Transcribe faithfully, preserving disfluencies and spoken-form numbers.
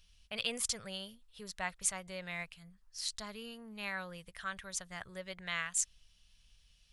And instantly, he was back beside the American, studying narrowly the contours of that livid mask.